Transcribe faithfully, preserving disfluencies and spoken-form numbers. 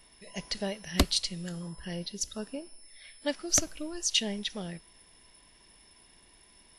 activate the H T M L on Pages plugin. And of course I could always change my